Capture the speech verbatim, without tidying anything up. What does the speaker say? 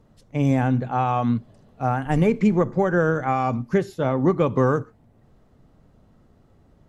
and um, uh, an A P reporter, um, Chris uh, Rugaber,